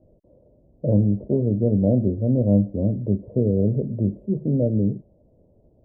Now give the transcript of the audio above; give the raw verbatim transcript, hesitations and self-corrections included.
On y trouve également des Amérindiens, des Créoles, des Surinamais.